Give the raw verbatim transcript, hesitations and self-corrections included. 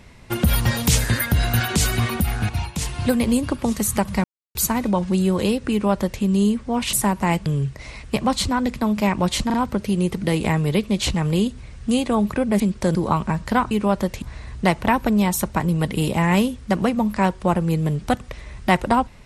លោកអ្នកនាងកំពុងតែស្ដាប់ការផ្សាយរបស់ วี โอ เอ ពីរដ្ឋធានី Washington អ្នកបោះឆ្នោតនៅក្នុងការបោះឆ្នោតប្រធានាធិបតីអាមេរិកនៅឆ្នាំនេះងាយរងគ្រោះដោយសារតួអង្គអាក្រក់ពីរដ្ឋធានីដែលប្រើបញ្ញាសិប្បនិម្មិត เอ ไอ ដើម្បីបង្កើតព័ត៌មានមិនពិតដែលផ្ដោត